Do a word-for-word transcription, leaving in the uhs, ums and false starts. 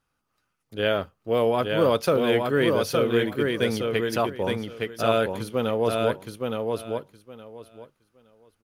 Yeah, well, I, yeah. well, I totally well, agree. I, well, That's I totally a really agree. Good thing That's you picked really up on. Thing you picked uh, up on because when I was uh, what because when I was uh, what because when I was what.